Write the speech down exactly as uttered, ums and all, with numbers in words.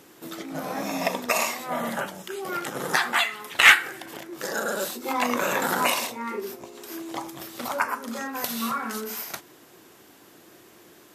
Done. Done. Done.